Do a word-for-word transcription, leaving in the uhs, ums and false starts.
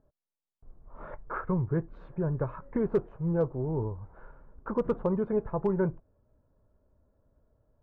그럼 왜 집이 아니라 학교에서 죽냐고. 그것도 전교생이 다 보이는